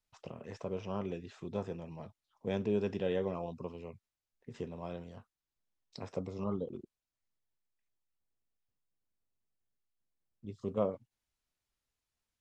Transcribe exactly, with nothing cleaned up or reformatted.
ostras, esta persona le disfruta haciendo el mal. Obviamente yo te tiraría con algún profesor, diciendo, madre mía, a esta persona le disfruta.